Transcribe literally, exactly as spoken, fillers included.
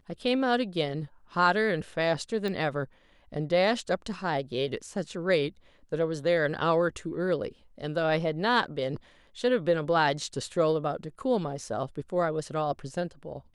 I came out again, hotter and faster than ever, and dashed up to Highgate at such a rate that I was there an hour too early, and though I had not been, should have been obliged to stroll about to cool myself before I was at all presentable.